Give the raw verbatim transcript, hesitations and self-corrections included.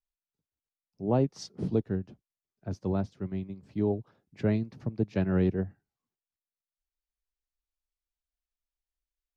Lights flickered as the last remaining fuel drained from the generator.